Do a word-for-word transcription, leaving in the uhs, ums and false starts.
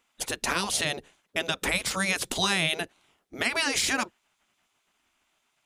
to Towson in the Patriots plane. Maybe they should have